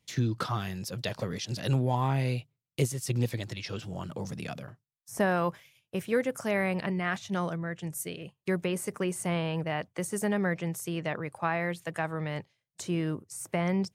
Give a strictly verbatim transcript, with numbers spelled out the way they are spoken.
two kinds of declarations, and why is it significant that he chose one over the other? So if you're declaring a national emergency, you're basically saying that this is an emergency that requires the government to spend